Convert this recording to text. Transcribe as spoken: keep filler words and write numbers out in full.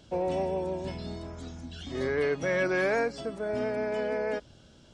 que me des ver.